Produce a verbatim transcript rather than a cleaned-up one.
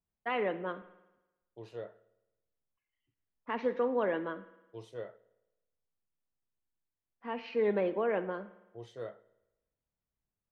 带人吗？不是，他是中国人吗？不是，他是美国人吗？不是，